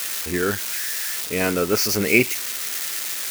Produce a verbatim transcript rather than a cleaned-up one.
here, and uh, this is an eighteen